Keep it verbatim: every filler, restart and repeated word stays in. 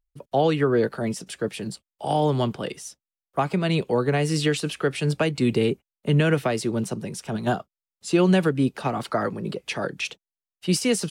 all your recurring subscriptions all in one place. Rocket Money organizes your subscriptions by due date and notifies you when something's coming up, so you'll never be caught off guard when you get charged. If you see a